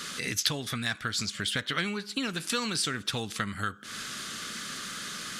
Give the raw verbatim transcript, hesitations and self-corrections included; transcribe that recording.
it's told from that person's perspective. I mean, you know, the film is sort of told from her